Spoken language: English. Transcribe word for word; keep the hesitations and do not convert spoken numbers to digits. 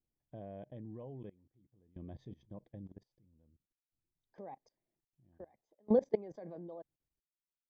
uh, enrolling people in your message, not enlisting them. Correct. Yeah. Correct. Enlisting is sort of a military